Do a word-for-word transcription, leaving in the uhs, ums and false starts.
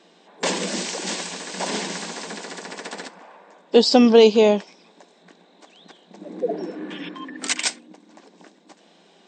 There's somebody here.